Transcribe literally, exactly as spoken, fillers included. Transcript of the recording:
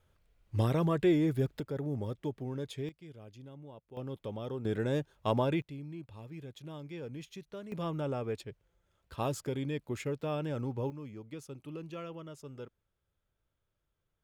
મારા માટે એ વ્યક્ત કરવું મહત્વપૂર્ણ છે કે રાજીનામું આપવાનો તમારો નિર્ણય અમારી ટીમની ભાવિ રચના અંગે અનિશ્ચિતતાની ભાવના લાવે છે, ખાસ કરીને કુશળતા અને અનુભવનું યોગ્ય સંતુલન જાળવવાના સંદર્ભમાં.